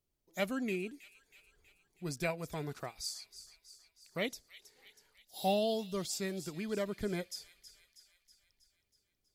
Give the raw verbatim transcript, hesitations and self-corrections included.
ever need was dealt with on the cross, right? All the sins that we would ever commit